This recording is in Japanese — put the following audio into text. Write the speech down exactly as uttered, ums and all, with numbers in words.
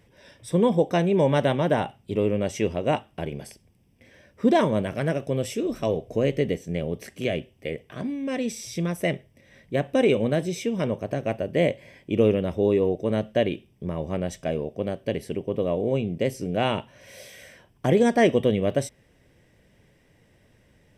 その他にもまだまだいろいろな宗派があります。普段はなかなかこの宗派を超えてですね、お付き合いってあんまりしません。やっぱり同じ宗派の方々でいろいろな法要を行ったり、まあお話し会を行ったりすることが多いんですが、ありがたいことに私、